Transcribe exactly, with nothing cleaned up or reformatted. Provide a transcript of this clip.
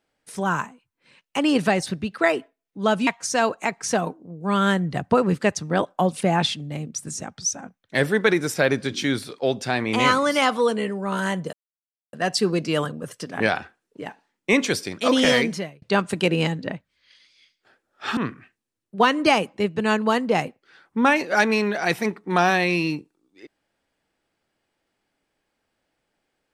fly. Any advice would be great. Love you. X O X O, Rhonda. Boy, we've got some real old-fashioned names this episode. Everybody decided to choose old-timey names. Alan, Evelyn, and Rhonda. That's who we're dealing with today. Yeah. Yeah. Interesting. And okay. Iande. Don't forget Iande. Hmm. One date. They've been on one date. My, I mean, I think my